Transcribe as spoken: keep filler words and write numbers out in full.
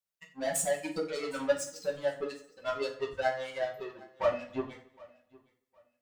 maths आएगी तो क्या ये नंबर सिस्टम या फिर इस तरह भी देता है या फिर